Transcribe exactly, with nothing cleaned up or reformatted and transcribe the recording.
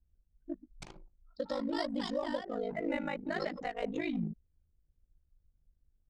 C'est ton but des joueurs de ton level. Mais maintenant, le terrain de jeu, il